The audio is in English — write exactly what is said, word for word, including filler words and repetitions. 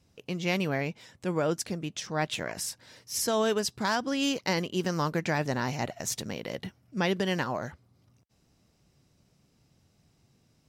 in January, the roads can be treacherous. So it was probably an even longer drive than I had estimated. Might have been an hour.